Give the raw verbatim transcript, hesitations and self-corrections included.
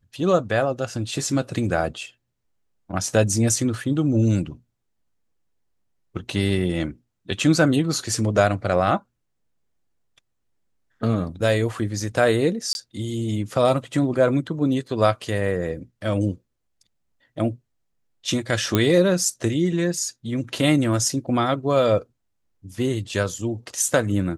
Vila Bela da Santíssima Trindade. Uma cidadezinha assim no fim do mundo. Porque eu tinha uns amigos que se mudaram pra lá. Ah, Daí eu fui visitar eles e falaram que tinha um lugar muito bonito lá que é, é um, é um tinha cachoeiras, trilhas e um canyon assim com uma água verde, azul, cristalina.